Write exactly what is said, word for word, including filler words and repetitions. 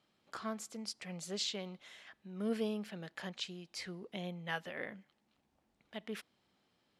constant transition, moving from a country to another. But before